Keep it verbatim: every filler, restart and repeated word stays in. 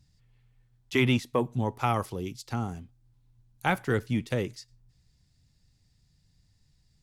J D spoke more powerfully each time. After a few takes,